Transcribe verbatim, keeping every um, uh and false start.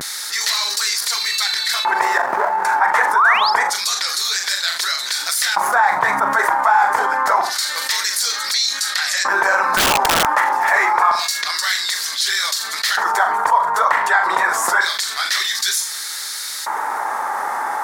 You always told me about the company I kept. I guess that I'm a victim of the hood that I rep. A Southside gangster facing five to the door. Before they took me, I had to let them know. Hey mama, I'm writing you from jail. Them crackers got me fucked up, got me in a cell. I know you dis-